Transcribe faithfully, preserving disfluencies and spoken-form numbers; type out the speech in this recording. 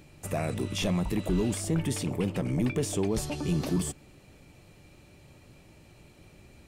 O estado já matriculou cento e cinquenta mil pessoas em cursos